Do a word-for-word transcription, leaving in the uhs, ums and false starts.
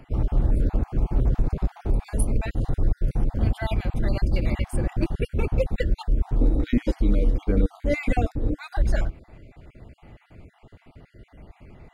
driving for not to get in an accident. There you go. How about so?